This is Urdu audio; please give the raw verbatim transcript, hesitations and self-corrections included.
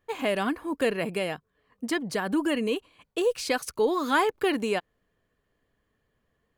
میں حیران ہو کر رہ گیا جب جادوگر نے ایک شخص کو غائب کر دیا۔